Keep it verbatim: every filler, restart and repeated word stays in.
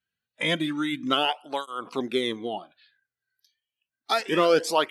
Andy Reid not learn from game one? I, you know, it's like